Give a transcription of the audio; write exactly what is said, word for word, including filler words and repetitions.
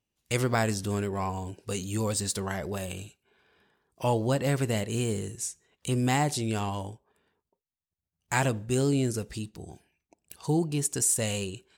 everybody's doing it wrong, but yours is the right way, or whatever that is. Imagine, y'all, out of billions of people, who gets to say